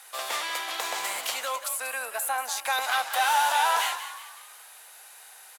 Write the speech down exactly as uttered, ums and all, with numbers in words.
既読スルーがさんじかんあったら